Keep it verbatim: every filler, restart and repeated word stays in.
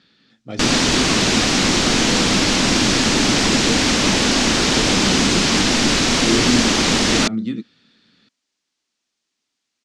Mas... à medida